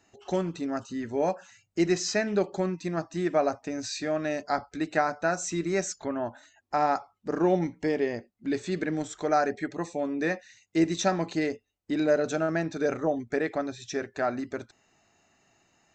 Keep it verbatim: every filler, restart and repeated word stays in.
continuativo ed essendo continuativa la tensione applicata si riescono a rompere le fibre muscolari più profonde e diciamo che il ragionamento del rompere quando si cerca l'ipertrofia